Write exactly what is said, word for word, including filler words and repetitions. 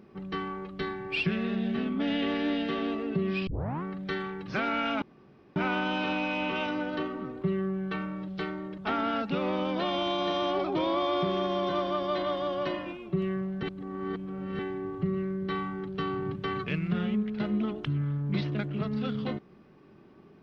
עיניים קטנות מסתכלות וחוברות